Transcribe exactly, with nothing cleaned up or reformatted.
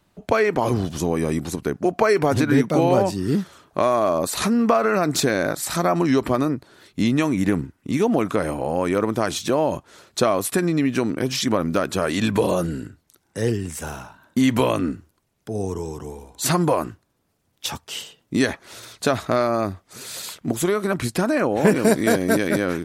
뽀빠이, 아유, 무서워. 야, 이 무섭다. 뽀빠이 바지를 입고, 바지. 아, 산발을 한 채 사람을 위협하는 인형 이름. 이거 뭘까요? 여러분 다 아시죠? 자, 스탠리 님이 좀 해주시기 바랍니다. 자, 일 번. 엘사. 이 번. 뽀로로. 삼 번. 척키. 예. 자, 아, 목소리가 그냥 비슷하네요. 예, 예, 예.